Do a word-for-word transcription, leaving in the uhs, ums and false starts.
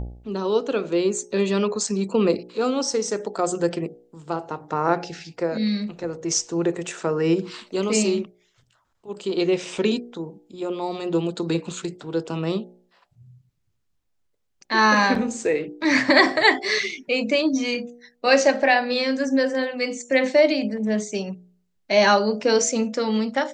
Da outra vez eu já não consegui comer. Eu não sei se é por causa daquele vatapá que fica Hum, aquela textura que eu te falei. E eu não sei sim. porque ele é frito e eu não me dou muito bem com fritura também. Eu não Ah, sei. entendi. Poxa, pra mim é um dos meus alimentos preferidos, assim. É algo que eu sinto muita